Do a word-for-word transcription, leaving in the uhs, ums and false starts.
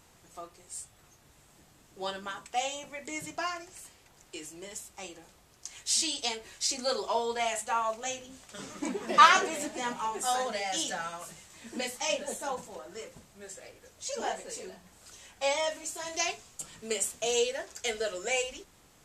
Focus. One of my favorite busybodies is Miss Ada. She and she little old ass dog lady. I visit them on old Sunday ass dog. Miss Ada sew for a living. Miss Ada. She loves it too. Every Sunday, Miss Ada and little lady